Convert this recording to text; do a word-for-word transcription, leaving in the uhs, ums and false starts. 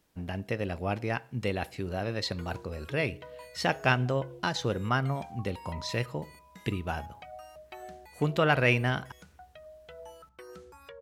comandante de la guardia de la ciudad de desembarco del rey, sacando a su hermano del consejo privado. Junto a la reina